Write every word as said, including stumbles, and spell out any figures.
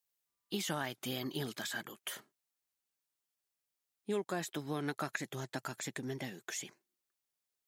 Isoäitien iltasadut. Julkaistu vuonna kaksituhattakaksikymmentäyksi.